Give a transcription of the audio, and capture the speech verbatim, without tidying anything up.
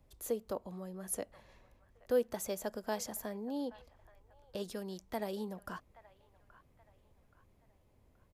きついと思います。どういった制作会社さんに営業に行ったらいいのか、